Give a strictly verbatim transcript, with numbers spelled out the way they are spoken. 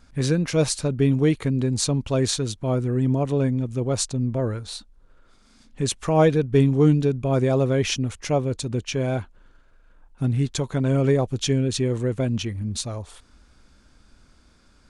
His interest had been weakened in some places by the remodelling of the western boroughs. His pride had been wounded by the elevation of Trevor to the chair, and he took an early opportunity of revenging himself.